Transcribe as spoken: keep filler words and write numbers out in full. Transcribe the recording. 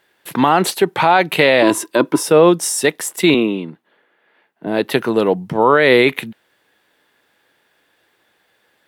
Monster Podcast, episode sixteen. I took a little break.